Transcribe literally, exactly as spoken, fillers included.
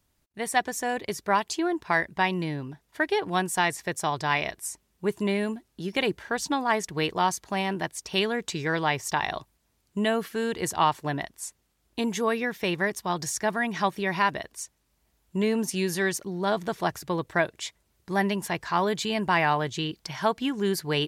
This episode is brought to you in part by Noom. Forget one-size-fits-all diets. With Noom, you get a personalized weight loss plan that's tailored to your lifestyle. No food is off limits. Enjoy your favorites while discovering healthier habits. Noom's users love the flexible approach, blending psychology and biology to help you lose weight